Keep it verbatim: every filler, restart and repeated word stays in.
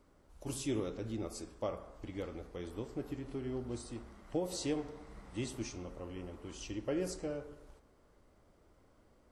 Курсирует одиннадцать пар пригородных поездов на территории области по всем действующим направлениям, то есть Череповецкая,